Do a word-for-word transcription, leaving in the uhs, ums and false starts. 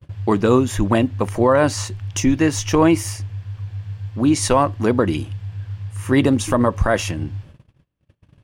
or those who went before us to this choice, we sought liberty, freedoms from oppression,